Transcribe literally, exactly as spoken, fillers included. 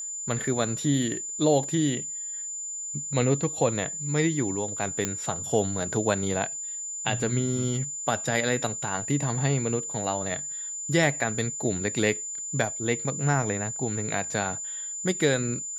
มันคือวันที่โลกที่มนุษย์ทุกคนเนี่ยไม่ได้อยู่รวมกันเป็นสังคมเหมือนทุกวันนี้ละอาจจะมีอือฮึอือฮึปัจจัยอะไรต่างๆที่ทำให้มนุษย์ของเราเนี่ยแยกกันเป็นกลุ่มเล็กๆแบบเล็กมากๆเลยนะกลุ่มหนึ่งอาจจะไม่เกิน